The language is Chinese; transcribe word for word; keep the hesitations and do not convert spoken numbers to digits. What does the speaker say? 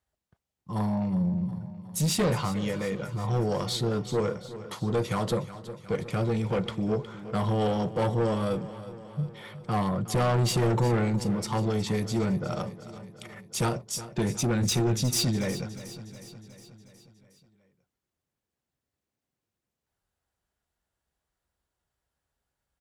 嗯，机械行业类的，然后我是做图的调整，对，调整一会儿图，然后包括啊、呃、教一些工人怎么操作一些基本的加对基本的切割机器之类的。